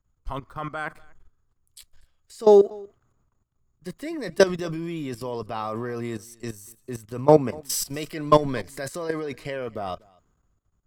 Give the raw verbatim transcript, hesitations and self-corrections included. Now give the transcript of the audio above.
Punk comeback? So, the thing that W W E is all about really is is is the moments, making moments. That's all they really care about.